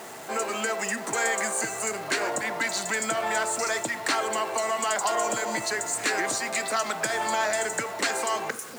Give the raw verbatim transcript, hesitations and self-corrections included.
Another level, you playing consists of the devil. These bitches been on me, I swear they keep calling my phone. I'm like, hold on, let me check the schedule. If she get time of day, then I had a good place on.